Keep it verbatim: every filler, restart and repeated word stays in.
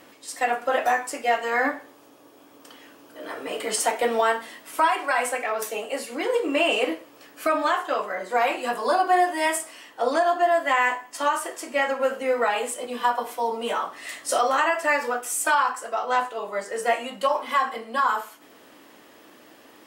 Just kind of put it back together. I'm gonna make your second one. Fried rice, like I was saying, is really made from leftovers, right? You have a little bit of this, a little bit of that, toss it together with your rice, and you have a full meal. So a lot of times what sucks about leftovers is that you don't have enough